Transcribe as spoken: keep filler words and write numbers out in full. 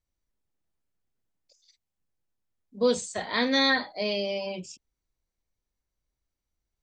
بص انا آه،